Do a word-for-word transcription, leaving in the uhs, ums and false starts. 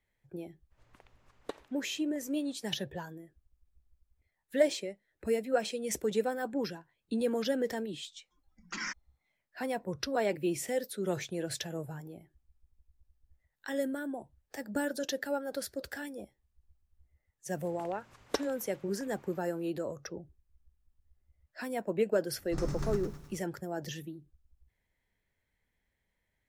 Nie. Musimy zmienić nasze plany. W lesie pojawiła się niespodziewana burza i nie możemy tam iść. Hania poczuła, jak w jej sercu rośnie rozczarowanie. Ale mamo, tak bardzo czekałam na to spotkanie. Zawołała, czując, jak łzy napływają jej do oczu. Hania pobiegła do swojego pokoju i zamknęła drzwi.